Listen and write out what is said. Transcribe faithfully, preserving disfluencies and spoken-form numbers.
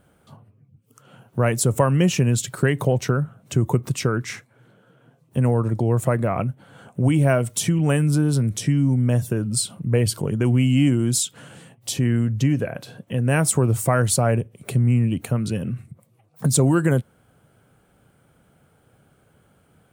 Right? So if our mission is to create culture, to equip the church in order to glorify God, we have two lenses and two methods, basically, that we use to do that. And that's where the Fireside community comes in. And so we're going to